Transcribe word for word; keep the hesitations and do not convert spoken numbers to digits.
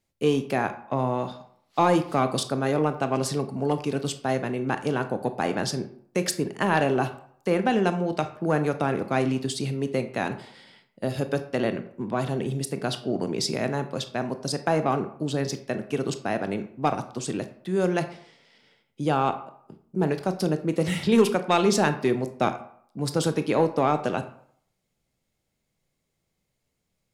eikä ole aikaa, koska mä jollain tavalla silloin, kun mulla on kirjoituspäivä, niin mä elän koko päivän sen tekstin äärellä. Teen välillä muuta, luen jotain, joka ei liity siihen mitenkään, höpöttelen, vaihdan ihmisten kanssa kuulumisia ja näin poispäin, mutta se päivä on usein sitten kirjoituspäivä niin varattu sille työlle. Ja mä nyt katson, että miten liuskat vaan lisääntyy, mutta musta olisi jotenkin outoa ajatella, että